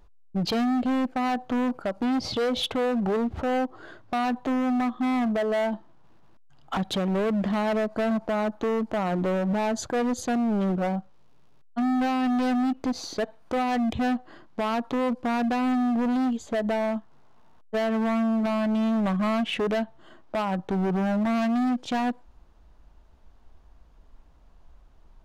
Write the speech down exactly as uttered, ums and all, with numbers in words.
जंघे पातु कपिश्रेष्ठो गुल्फो पातु महाबलः अचलोद्धारकः पातु पादो भास्कर सन्निभः अंगान्यमित सत्वाढ्य पातु पादांगुली सदा सर्वांगानि महाशुरः पातु रोमाणि च